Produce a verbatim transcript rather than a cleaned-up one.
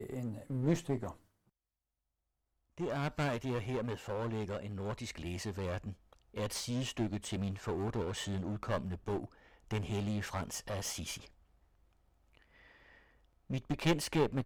en mystiker. Det arbejde, jeg hermed forelægger En nordisk læseverden, er et sidestykke til min for otte år siden udkommende bog, Den hellige Frans af Assisi. Mit bekendtskab med